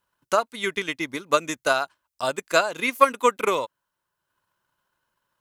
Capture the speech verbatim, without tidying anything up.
ತಪ್ಪ್ utility bill ಬಂದಿತ್ತ ಅದಕ್ಕ refund ಕೊಟ್ರು.